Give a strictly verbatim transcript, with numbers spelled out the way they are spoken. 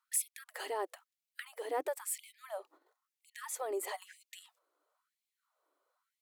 सतत घरात आणि घरातच असल्यामुळं उदासवाणी झाली होती.